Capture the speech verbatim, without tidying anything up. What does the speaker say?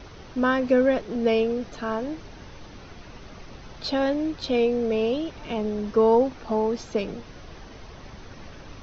Margaret Leng Tan, Chen Cheng Mei and Goh Poh Seng.